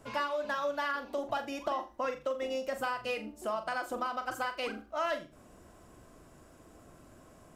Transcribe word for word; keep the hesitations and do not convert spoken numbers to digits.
Kauna-unahan to pa dito. Hoy, tumingin ka sa akin. So, tara, sumama ka sa akin. Hoy!